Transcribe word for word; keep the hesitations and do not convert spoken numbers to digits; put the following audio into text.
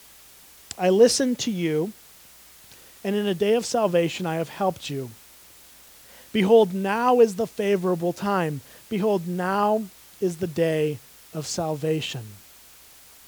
I listened to you, and in a day of salvation I have helped you. Behold, now is the favorable time. Behold, now is the day of salvation.